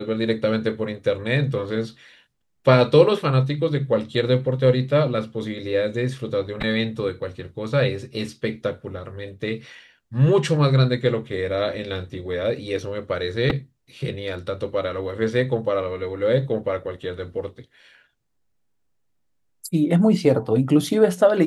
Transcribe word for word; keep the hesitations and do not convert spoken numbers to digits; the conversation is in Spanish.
ver directamente por internet. Entonces, para todos los fanáticos de cualquier deporte ahorita, las posibilidades de disfrutar de un evento, de cualquier cosa, es espectacularmente mucho más grande que lo que era en la antigüedad y eso me parece genial, tanto para la U F C como para la W W E como para cualquier deporte. Sí, es muy cierto. Inclusive estaba